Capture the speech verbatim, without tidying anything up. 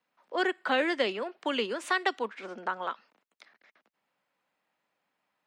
ஒரு கழுதையும் புலியும் சண்டை போட்டுட்டு இருந்தாங்களாம்.